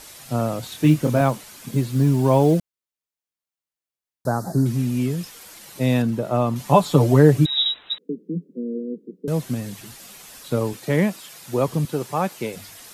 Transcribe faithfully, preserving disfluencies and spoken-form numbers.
uh, speak about his new role, about who he is, and um, also where he is as a sales manager. So, Terrence, welcome to the podcast.